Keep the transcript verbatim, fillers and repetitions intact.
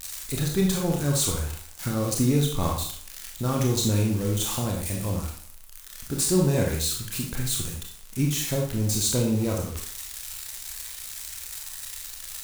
It has been told elsewhere how, as the years passed, Nigel's name rose higher in honour, but still Mary's would keep pace with it, each helping in sustaining the other.